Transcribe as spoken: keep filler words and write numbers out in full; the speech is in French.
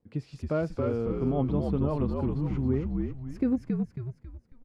Qu'est-ce qui se passe euh, Comment ambiance sonore lorsque vous jouez? Ce que vous, ce que vous, ce que vous,